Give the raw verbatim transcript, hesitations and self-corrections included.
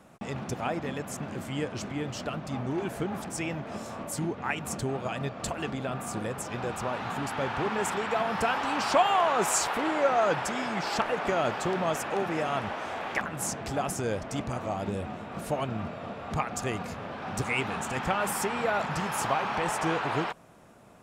In drei der letzten vier Spielen stand die null, fünfzehn zu eins Tore. Eine tolle Bilanz zuletzt in der zweiten Fußball-Bundesliga. Und dann die Chance für die Schalker. Thomas Ovean. Ganz klasse die Parade von Patrick Drebels. Der K S C ja die zweitbeste Rück